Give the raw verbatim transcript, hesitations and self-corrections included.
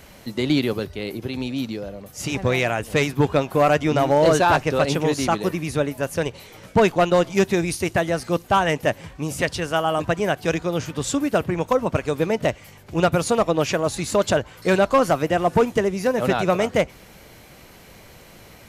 il delirio, perché i primi video erano... Sì, eh poi no. era il Facebook ancora di una volta, esatto, che faceva un sacco di visualizzazioni. Poi quando io ti ho visto Italia's Got Talent mi si è accesa la lampadina, ti ho riconosciuto subito al primo colpo, perché ovviamente una persona conoscerla sui social è una cosa, vederla poi in televisione è effettivamente...